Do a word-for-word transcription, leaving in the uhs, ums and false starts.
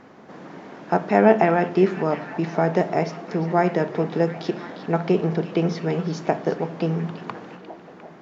apparent errata were provided as to why the toddler kept knocking into things when he started walking